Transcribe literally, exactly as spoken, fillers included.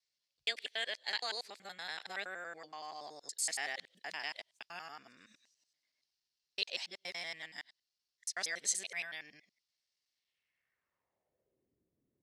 Elf of the Netherworld said that um, it had been. Sorry, this is Aaron.